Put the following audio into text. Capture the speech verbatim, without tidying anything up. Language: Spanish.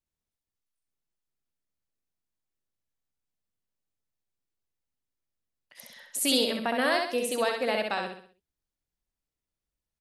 Sí, empanada que es igual que la arepa.